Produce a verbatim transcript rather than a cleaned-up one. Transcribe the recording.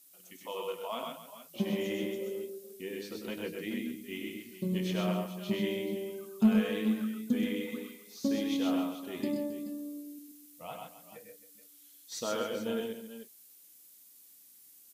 If you follow that line, G, yes, let's make that D, E, F sharp, G, A, B, C sharp, D. Right? So, and then